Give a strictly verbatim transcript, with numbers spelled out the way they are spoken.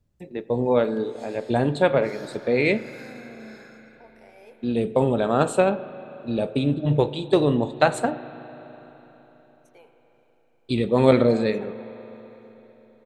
Le pongo al- a la plancha para que no se pegue. Ok. Le pongo la masa, la pinto un poquito con mostaza Sí. y le pongo el relleno.